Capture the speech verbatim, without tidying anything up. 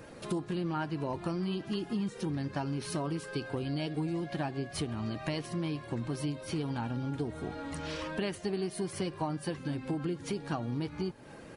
Tupli mladi vokalni i instrumentalni solisti koji neguju tradicionalne pesme i kompozicije u narodnom duhu. Predstavili su se koncertnoj publici kao umetnici